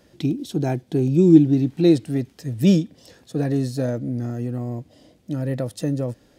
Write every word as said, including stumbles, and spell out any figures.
t, so that uh, u will be replaced with v. So, that is um, uh, you know uh, rate of change of